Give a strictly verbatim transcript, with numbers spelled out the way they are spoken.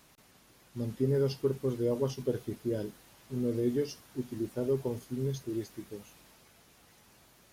Mantiene dos cuerpos de agua superficial, uno de ellos utilizado con fines turísticos.